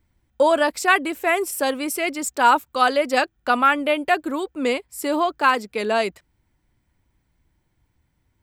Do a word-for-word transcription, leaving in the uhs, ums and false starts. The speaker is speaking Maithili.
ओ रक्षा डिफेंस सर्विसेज स्टाफ कॉलेजक कमांडेंटक रूपमे सेहो काज कयलथि।